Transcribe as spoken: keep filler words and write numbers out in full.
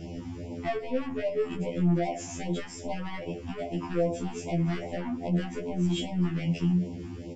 A layer values the index such as format inequalities and the third, and the position in the ranking.